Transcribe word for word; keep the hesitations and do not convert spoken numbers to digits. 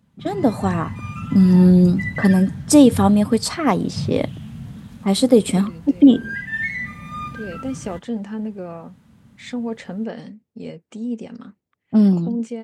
这样的话，嗯，可能这一方面会差一些，还是得权衡利弊。对，但小镇它那个生活成本也低一点嘛，嗯。空间